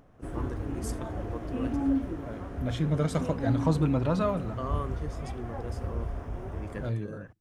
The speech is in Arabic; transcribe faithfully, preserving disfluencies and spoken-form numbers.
نشيد مدرسة خ... يعني خاص بالمدرسة ولا؟ اه نشيد خاص بالمدرسة اه. دي كانت أيوة.